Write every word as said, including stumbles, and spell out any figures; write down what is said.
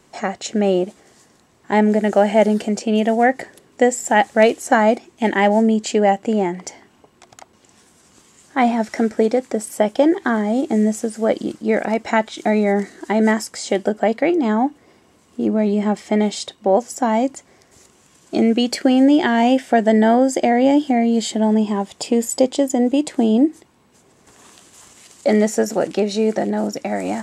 patch made. I'm going to go ahead and continue to work this right side, and I will meet you at the end. I have completed the second eye, and this is what you, your eye patch or your eye mask should look like right now, you, where you have finished both sides. In between the eye, for the nose area here, you should only have two stitches in between, and this is what gives you the nose area.